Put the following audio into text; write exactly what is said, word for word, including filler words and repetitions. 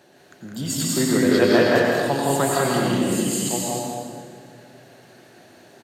dix rue de la Jamette, trente-cinq mille six cents.